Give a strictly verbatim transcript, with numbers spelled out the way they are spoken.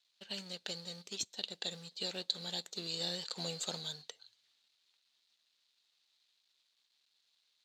La guerra independentista le permitió retomar actividades como informante.